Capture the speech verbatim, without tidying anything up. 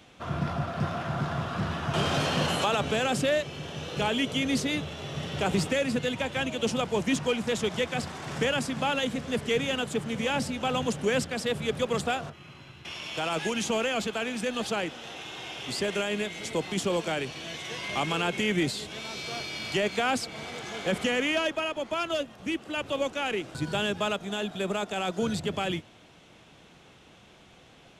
Μπάλα πέρασε, καλή κίνηση, καθυστέρησε τελικά, κάνει και το σούτ από δύσκολη θέση ο Γκέκας. Πέρασε η μπάλα, είχε την ευκαιρία να τους ευνηδιάσει, η μπάλα όμως του έσκασε, έφυγε πιο μπροστά. Καραγκούνης ωραίο, ο Σεταρίδης δεν είναι offside. Η σέντρα είναι στο πίσω δοκάρι. Αμανατίδης, Γκέκας, ευκαιρία, η μπάλα από πάνω, δίπλα από το δοκάρι. Ζητάνε μπάλα από την άλλη πλευρά, Καραγκούνης και πάλι.